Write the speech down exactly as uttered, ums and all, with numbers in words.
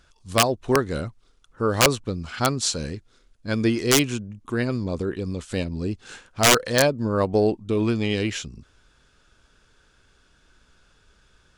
Walpurga, her husband Hansei, and the aged grandmother in the family are admirable delineations.